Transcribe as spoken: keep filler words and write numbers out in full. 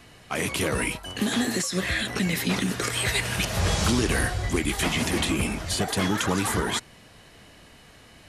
I carry. None of this would happen if you didn't believe in me. Glitter, rated P G thirteen, September twenty-first.